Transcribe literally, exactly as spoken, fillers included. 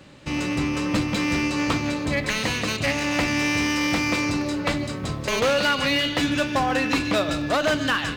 Well, I went to the party the other night.